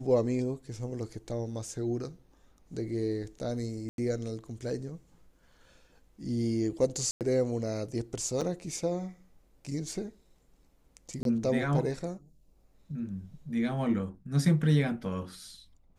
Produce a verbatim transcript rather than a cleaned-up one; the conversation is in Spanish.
grupo de amigos que somos los que estamos más seguros de que están y llegan al cumpleaños. ¿Y cuántos seremos? ¿Unas diez personas quizás? ¿quince? Si contamos Digamos, pareja. mm, digámoslo, no siempre llegan todos.